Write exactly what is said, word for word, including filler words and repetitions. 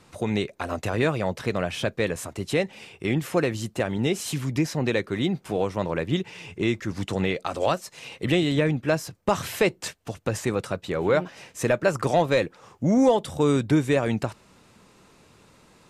promener à l'intérieur et entrer dans la chapelle Saint-Étienne. Et une fois la visite terminée, si vous descendez la colline pour rejoindre la ville et que vous tournez à droite, eh bien, il y a une place parfaite pour passer votre happy hour. Mmh. C'est la place Granvelle, où entre deux verres et une tarte